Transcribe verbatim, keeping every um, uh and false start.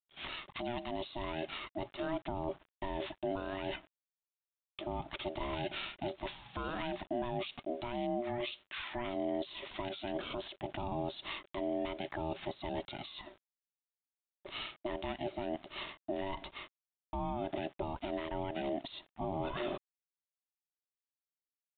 You're gonna say, what do I do as my talk today is the five most dangerous trends facing hospitals and medical facilities. Now, don't you think that all people in that audience who